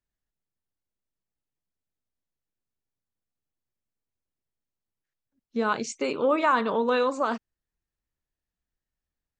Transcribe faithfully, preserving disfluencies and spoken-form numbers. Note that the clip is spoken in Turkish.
Ya işte o, yani olay o zaten.